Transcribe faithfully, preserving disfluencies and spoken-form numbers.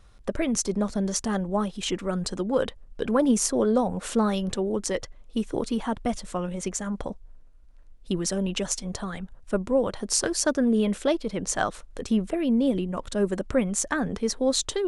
The prince did not understand why he should run to the wood, but when he saw Long flying towards it, he thought he had better follow his example. He was only just in time, for Broad had so suddenly inflated himself that he very nearly knocked over the prince and his horse too.